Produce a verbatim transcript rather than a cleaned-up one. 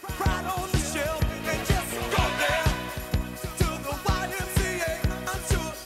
Right on the shelf and just go there to the Y M C A. I'm sure